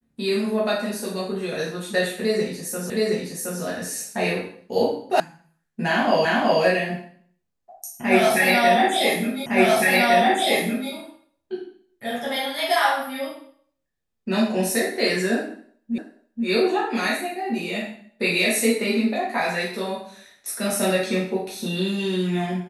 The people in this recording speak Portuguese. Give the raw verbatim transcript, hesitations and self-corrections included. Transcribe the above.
E eu não vou bater no seu banco de horas, vou te dar de presente essas, presente essas horas. Aí eu, opa, na hora, na hora. Aí já Nossa, na entra hora mais mesmo, cedo. viu? Aí já Nossa, na entra hora mais mesmo, cedo. viu? Eu também não negava, viu? Não, com certeza. Eu jamais negaria. Peguei, aceitei e vim pra casa. Aí tô descansando aqui um pouquinho.